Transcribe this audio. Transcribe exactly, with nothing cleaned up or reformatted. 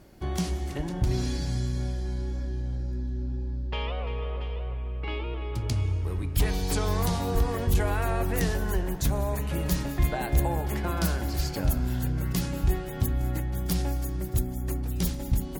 can be, where we kept on driving and talking about all kinds of stuff.